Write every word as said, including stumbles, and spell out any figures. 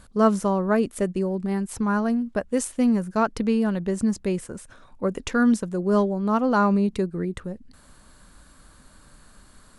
"Love's all right," said the old man, smiling, "but this thing has got to be on a business basis, or the terms of the will will not allow me to agree to it."